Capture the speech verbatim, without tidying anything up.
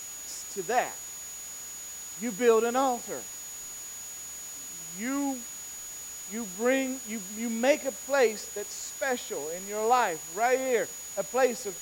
to that. You build an altar. You, you bring, you, you make a place that's special in your life, right here. A place of